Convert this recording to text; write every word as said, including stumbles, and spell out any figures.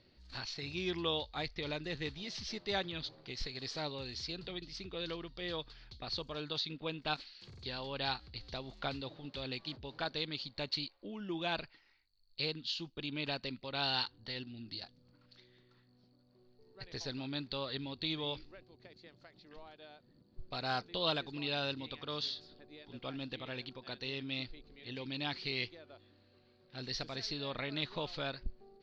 a seguirlo a este holandés de diecisiete años, que es egresado de ciento veinticinco del europeo, pasó por el doscientos cincuenta, que ahora está buscando junto al equipo K T M Hitachi un lugar en su primera temporada del Mundial. Este es el momento emotivo para toda la comunidad del motocross, puntualmente para el equipo K T M, el homenaje al desaparecido René Hofer,